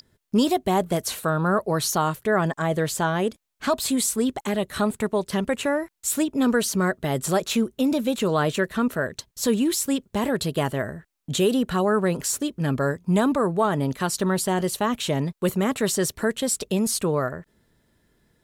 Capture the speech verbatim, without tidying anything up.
Need a bed that's firmer or softer on either side? Helps you sleep at a comfortable temperature? Sleep Number Smart Beds let you individualize your comfort, so you sleep better together. J D Power ranks Sleep Number number one in customer satisfaction with mattresses purchased in-store.